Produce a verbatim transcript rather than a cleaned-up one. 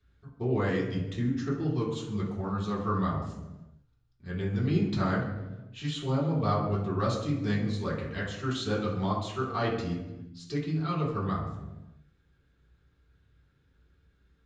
away the two triple hooks from the corners of her mouth. And in the meantime, she swam about with the rusty things like an extra set of monster eye teeth sticking out of her mouth.